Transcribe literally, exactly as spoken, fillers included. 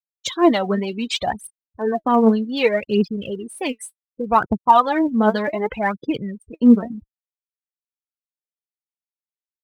China when they reached us, and the following year, eighteen eighty-six, they brought the father, mother, and a pair of kittens to England.